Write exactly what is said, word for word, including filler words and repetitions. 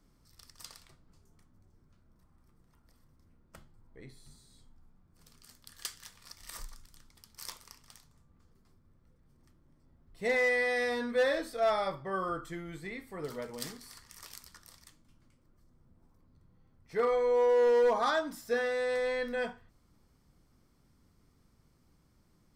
Base. Canvas of Bertuzzi for the Red Wings. Johansson.